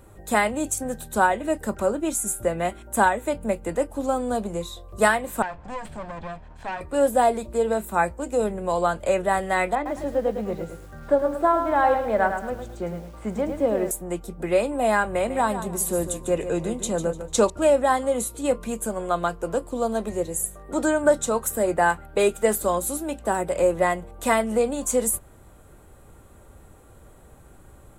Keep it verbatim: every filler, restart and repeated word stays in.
Kendi içinde tutarlı ve kapalı bir sisteme tarif etmekte de kullanılabilir. Yani farklı yasaları, farklı özellikleri ve farklı görünümü olan evrenlerden de söz edebiliriz. Tanımsal bir ayrım yaratmak için sicim teorisindeki brain veya membran gibi sözcükleri ödünç alıp çoklu evrenler üstü yapıyı tanımlamakta da kullanabiliriz. Bu durumda çok sayıda, belki de sonsuz miktarda evren kendilerini içerisinde